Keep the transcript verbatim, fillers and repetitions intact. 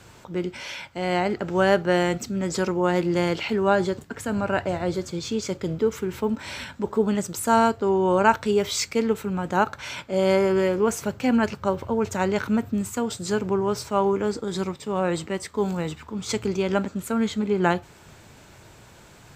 قبل آه على الابواب. آه نتمنى تجربوا هذه الحلوه، جات اكثر من رائعه، جات هشيشه كتذوب في الفم، مكونات بساط وراقيه في الشكل وفي المذاق. آه الوصفه كامله تلقاو في اول تعليق. ما تنساوش تجربوا الوصفه، ولا جربتوها وعجبتكم ويعجبكم الشكل ديالها ما تنساونيش ملي لايك.